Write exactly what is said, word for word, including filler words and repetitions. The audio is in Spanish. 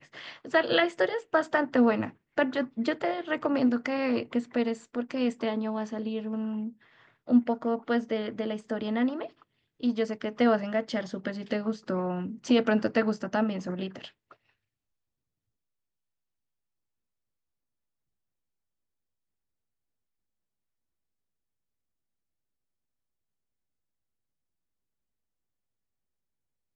O sea, la historia es bastante buena, pero yo, yo te recomiendo que, que esperes porque este año va a salir un, un poco pues de, de la historia en anime y yo sé que te vas a enganchar súper si te gustó, si de pronto te gusta también Soul Eater.